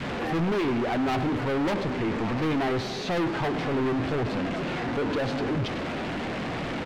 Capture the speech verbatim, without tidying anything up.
For me, and I think for a lot of people, the V and A is so culturally important that just